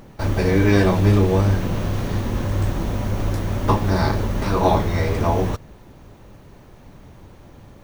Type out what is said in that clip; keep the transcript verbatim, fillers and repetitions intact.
ทำไปเรื่อยๆเราไม่รู้ว่าต้องหาทางออกยังไงเรา